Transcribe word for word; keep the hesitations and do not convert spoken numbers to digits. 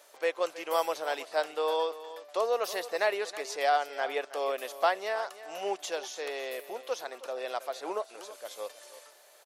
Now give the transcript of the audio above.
Continuamos analizando todos los escenarios que se han abierto en España. Muchos eh, puntos han entrado ya en la fase uno, no es el caso